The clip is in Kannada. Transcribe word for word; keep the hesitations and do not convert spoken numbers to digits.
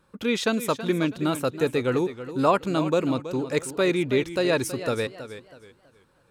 ನ್ಯೂಟ್ರಿಷನ್ ಸಪ್ಲಿಮೆಂಟ್ನ ಸತ್ಯತೆಗಳು, ಲಾಟ್ ನಂಬರ್ ಮತ್ತು ಎಕ್ಸ್ಪೈರಿ ಡೇಟ್ ತಯಾರಿಸುತ್ತವೆ.